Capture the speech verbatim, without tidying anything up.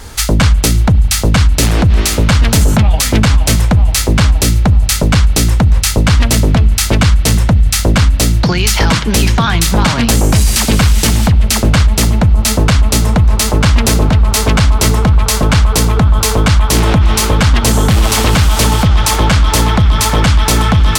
Please help me find Molly.